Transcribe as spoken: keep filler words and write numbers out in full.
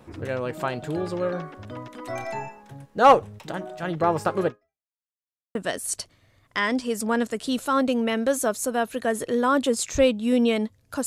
We gotta like find tools or whatever. No! John Johnny Bravo, stop moving! And he's one of the key founding members of South Africa's largest trade union,